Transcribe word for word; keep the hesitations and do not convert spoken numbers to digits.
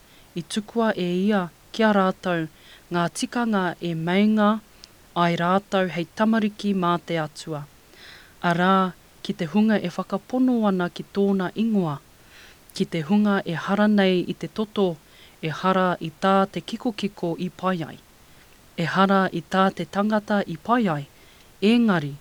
I tukua e ia kia rātou ngā tikanga e meinga ai rātou hei tamariki mā te atua. Arā, ki te hunga e whakapono ana ki tōna ingoa. Ki te hunga e hara nei i te toto, e hara i tā te kiko kiko i pai ai. E hara i tā te tangata i pai ai. Engari,